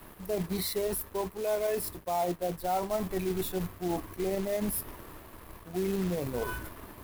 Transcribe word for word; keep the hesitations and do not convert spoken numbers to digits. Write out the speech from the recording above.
The dishes, popularized by the German television cook Clemens Wilmenrod.